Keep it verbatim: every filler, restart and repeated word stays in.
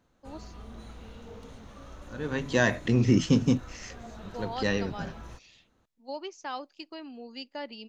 तो उस अरे भाई क्या एक्टिंग थी। मतलब बहुत क्या ही कमाल। बता। वो भी साउथ की कोई मूवी का